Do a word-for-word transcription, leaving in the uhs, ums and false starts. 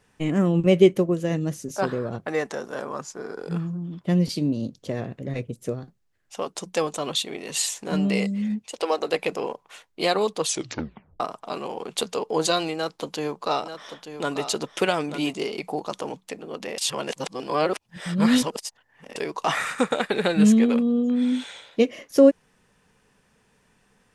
えうん、おめでとうございます、それあ、は。ありがとうございます。うん、楽しみ、じゃあ、来月は。そう、とっても楽しみです。うなんで、ん、ちょっとまだだけど、やろうとすると、あ、あの、ちょっとおじゃんになったというか、なんでちょっとプラン B で行こうかと思ってるので、島根だとのある、あね、そうですというかあれなんうですけど、ん。え、そう